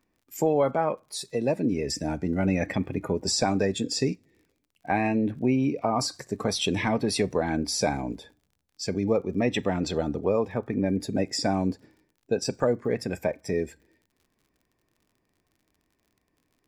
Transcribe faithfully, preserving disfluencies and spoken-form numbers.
For about eleven years now, I've been running a company called The Sound Agency, and we ask the question, how does your brand sound? So we work with major brands around the world, helping them to make sound that's appropriate and effective